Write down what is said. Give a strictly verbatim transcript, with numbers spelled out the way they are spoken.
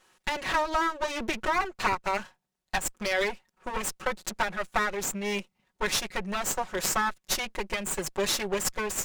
"And how long will you be gone, papa?" asked Mary, who was perched upon her father's knee, where she could nestle her soft cheek against his bushy whiskers.